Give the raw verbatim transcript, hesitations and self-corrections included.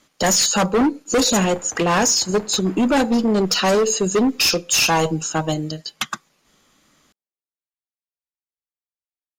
Das Verbundsicherheitsglas wird zum überwiegenden Teil für Windschutzscheiben verwendet.